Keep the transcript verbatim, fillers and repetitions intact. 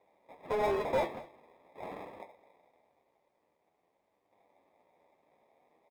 ¿Cómo dices?